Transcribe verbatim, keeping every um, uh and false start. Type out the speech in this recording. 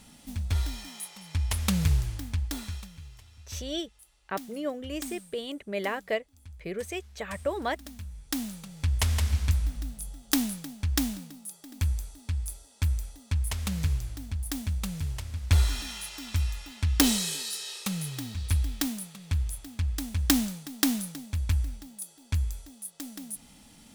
छी! अपनी उंगली से पेंट मिलाकर फिर उसे चाटो मत।